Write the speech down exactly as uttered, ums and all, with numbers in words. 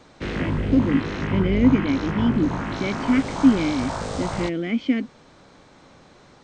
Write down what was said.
Hubban an urgad ag a higi, de taxi air, de her leishad